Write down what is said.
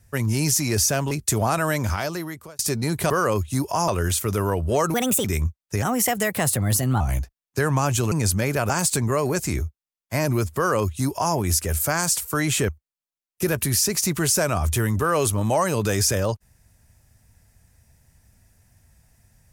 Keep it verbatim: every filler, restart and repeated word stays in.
Bring easy assembly to honoring highly requested new Burrow U Haulers for their award-winning seating. They always have their customers in mind. Their modular is made out of last and grow with you. And with Burrow, you always get fast, free shipping. Get up to sixty percent off during Burrow's Memorial Day sale